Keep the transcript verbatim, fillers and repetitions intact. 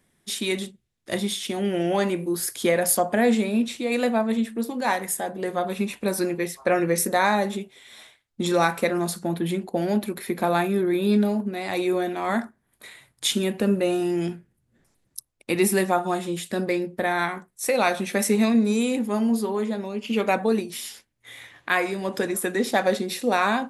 Tinha de- a gente tinha um ônibus que era só pra gente, e aí levava a gente pros lugares, sabe? Levava a gente para univers... para a universidade, de lá que era o nosso ponto de encontro, que fica lá em Reno, né? A U N R. Tinha também. Eles levavam a gente também pra, sei lá, a gente vai se reunir, vamos hoje à noite jogar boliche. Aí o motorista deixava a gente lá